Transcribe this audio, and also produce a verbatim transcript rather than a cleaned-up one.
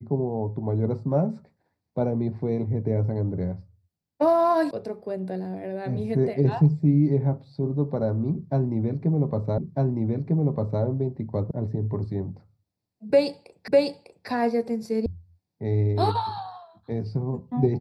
como tu Majora's Mask, para mí fue el G T A San Andreas. ¡Ay! Otro cuento, la verdad. Mi Ese, G T A. ese sí es absurdo para mí, al nivel que me lo pasaba, al nivel que me lo pasaba en veinticuatro al cien por ciento. Ve, ve, cállate, en serio. Eh, ¡Ah! Eso, de